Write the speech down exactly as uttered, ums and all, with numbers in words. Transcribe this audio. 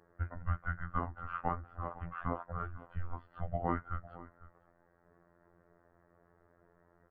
Nun wird der gesamte Schwanz nach dem Schlachten eines Tieres zubereitet.